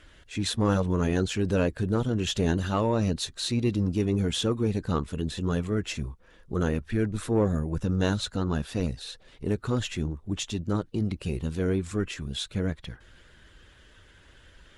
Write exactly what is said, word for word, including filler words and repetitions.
She smiled when I answered that I could not understand how I had succeeded in giving her so great a confidence in my virtue when I appeared before her with a mask on my face, in a costume which did not indicate a very virtuous character.